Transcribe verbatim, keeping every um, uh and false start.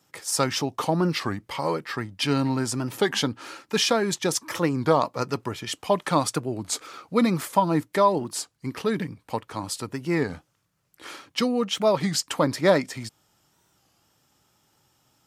social commentary, poetry, journalism and fiction. The show's just cleaned up at the British Podcast Awards, winning five golds, including Podcast of the Year. George, well, he's twenty-eight. He's